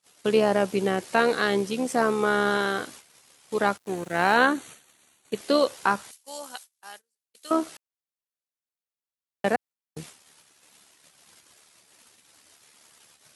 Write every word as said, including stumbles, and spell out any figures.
pelihara binatang, anjing sama kura-kura, itu aku harus itu